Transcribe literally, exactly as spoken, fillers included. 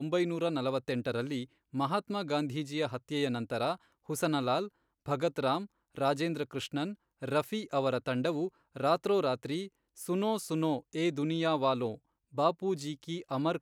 ಒಂಬೈನೂರ ನಲವತ್ತೆಂಟರಲ್ಲಿ, ಮಹಾತ್ಮ ಗಾಂಧೀಜಿಯ ಹತ್ಯೆಯ ನಂತರ, ಹುಸನಲಾಲ್, ಭಗತ್ ರಾಮ್, ರಾಜೇಂದ್ರ ಕೃಷ್ಣನ್, ರಫಿ ಅವರ ತಂಡವು ರಾತ್ರೋರಾತ್ರಿ ಸುನೋ ಸುನೋ ಏ ದುನಿಯಾವಾಲೋಂ, ಬಾಪೂಜಿ ಕಿ ಅಮರ್